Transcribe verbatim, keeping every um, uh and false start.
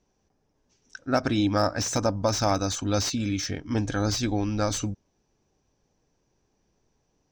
La prima è stata basata sulla silice mentre la seconda su